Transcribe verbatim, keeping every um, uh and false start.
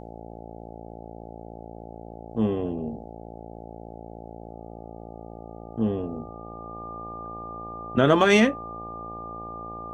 うん。うん。ななまん円